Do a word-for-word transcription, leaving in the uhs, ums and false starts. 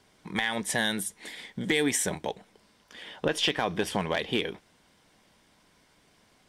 mountains. Very simple. Let's check out this one right here.